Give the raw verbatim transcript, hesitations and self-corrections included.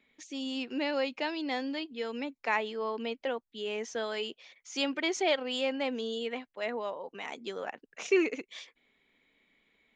Sí, me voy caminando y yo me caigo, me tropiezo y siempre se ríen de mí y después, wow, me ayudan.